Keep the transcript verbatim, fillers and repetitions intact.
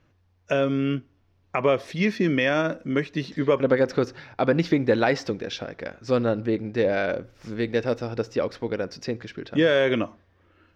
Ähm, aber viel, viel mehr möchte ich über... Aber ganz kurz, aber nicht wegen der Leistung der Schalker, sondern wegen der, wegen der Tatsache, dass die Augsburger dann zu zehnt gespielt haben. Ja, ja, genau.